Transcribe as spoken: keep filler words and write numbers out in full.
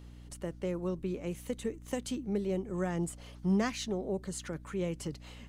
that there will be a thirty million rands national orchestra created